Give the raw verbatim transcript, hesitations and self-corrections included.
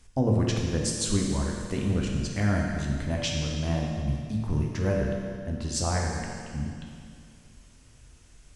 all of which convinced Sweetwater that the Englishman's errand was in connection with a man whom he equally dreaded and desired to meet.